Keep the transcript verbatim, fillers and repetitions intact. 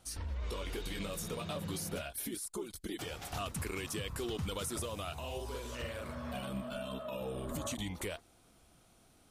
Только двенадцатого августа физкульт-привет. Открытие клубного сезона Open Air эн эл о. Вечеринка